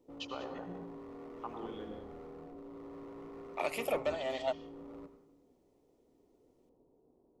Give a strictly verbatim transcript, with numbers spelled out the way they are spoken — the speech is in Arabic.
مش بقى يعني الحمد لله. اكيد ربنا يعني